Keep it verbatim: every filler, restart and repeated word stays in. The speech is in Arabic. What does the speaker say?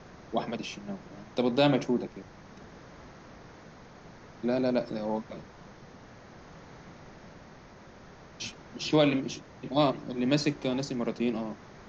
واحمد الشناوي. انت بتضيع مجهودك كده. لا لا لا ده هو مش مش هو اللي مش اه اللي ماسك ناس الاماراتيين اه